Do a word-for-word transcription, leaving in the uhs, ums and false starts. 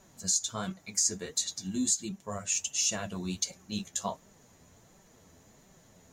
this time exhibit the loosely brushed, shadowy technique top.